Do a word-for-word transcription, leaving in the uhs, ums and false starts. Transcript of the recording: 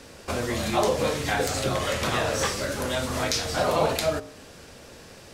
Whenever you cast spell right now, yes. Whenever I cast spell.